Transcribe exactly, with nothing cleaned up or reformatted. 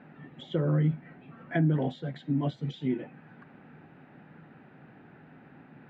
Surrey, and Middlesex must have seen it.